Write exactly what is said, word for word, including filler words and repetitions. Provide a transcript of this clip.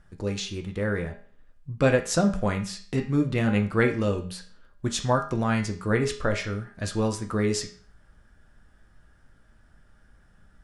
the glaciated area, but at some points it moved down in great lobes, which marked the lines of greatest pressure as well as the greatest